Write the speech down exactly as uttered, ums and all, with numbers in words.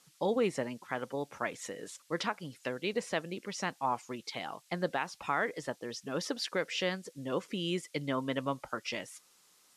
always at incredible prices. We're talking thirty to seventy percent off retail. And the best part is that there's no subscriptions, no fees, and no minimum purchase.